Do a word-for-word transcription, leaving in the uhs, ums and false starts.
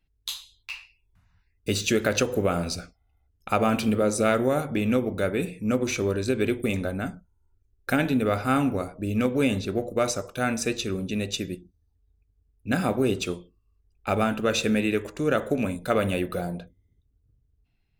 Ekicweka ky'okubanza, abantu nibazaarwa baine obugabe n'obushobozi ebirikwingana kandi nibahangwa baine obwengye bw'okubaasa kutaanisa ekirungi n'ekibi. N'ahabw'ekyo abantu bashemereire kutuura kumwe nk'Abanya-Uganda.